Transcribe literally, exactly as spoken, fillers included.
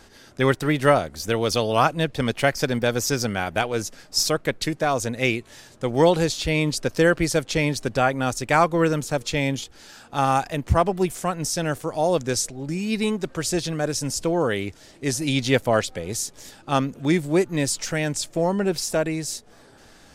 There were three drugs. There was olaratinib, pemetrexed, and bevacizumab. That was circa two thousand eight. The world has changed. The therapies have changed. The diagnostic algorithms have changed. Uh, and probably front and center for all of this, leading the precision medicine story, is the E G F R space. Um, we've witnessed transformative studies